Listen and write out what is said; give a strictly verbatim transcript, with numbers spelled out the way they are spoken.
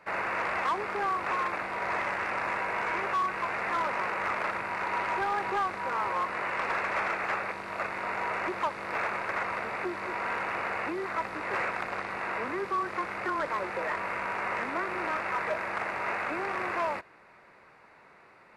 環境放送中央鉄道内気象状況を時刻いちじじゅうはちふん N 号鉄道内では南の風じゅうにごう